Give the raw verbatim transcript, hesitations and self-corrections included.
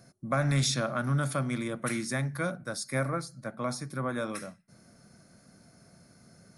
Va néixer en una família parisenca d'esquerres de classe treballadora.